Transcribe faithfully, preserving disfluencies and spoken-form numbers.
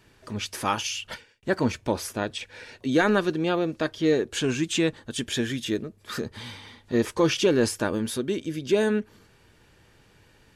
jakąś twarz, jakąś postać. Ja nawet miałem takie przeżycie, znaczy przeżycie, no, w kościele stałem sobie i widziałem